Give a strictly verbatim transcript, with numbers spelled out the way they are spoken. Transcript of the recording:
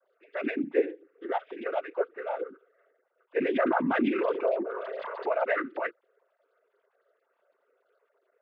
Justamente la señora de Corteval, que le llaman mañiloso por haber puesto